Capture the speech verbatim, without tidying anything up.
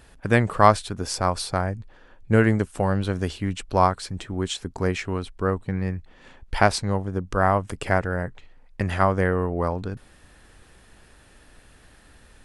I then crossed to the south side, noting the forms of the huge blocks into which the glacier was broken in, passing over the brow of the cataract, and how they were welded.